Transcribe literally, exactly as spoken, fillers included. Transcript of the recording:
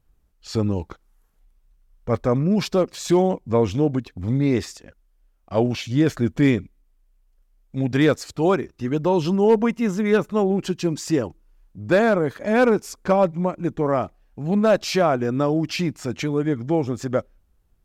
сынок. Потому что все должно быть вместе. А уж если ты мудрец в Торе, тебе должно быть известно лучше, чем всем. Дерех эрец кадма летора. В начале научиться человек должен себя